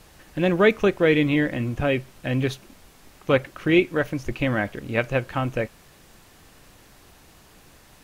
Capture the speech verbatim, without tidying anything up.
And then right click right in here and type and just click create reference to camera actor. You have to have context.